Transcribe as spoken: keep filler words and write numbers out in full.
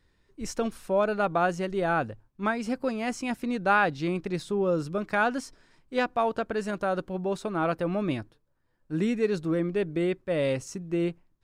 estão fora da base aliada, mas reconhecem afinidade entre suas bancadas e a pauta apresentada por Bolsonaro até o momento. Líderes do M D B, P S D,